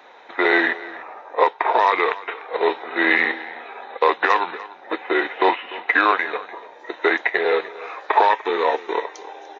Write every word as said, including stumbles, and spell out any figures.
they a product of the uh, government with a Social Security number that they can profit off of.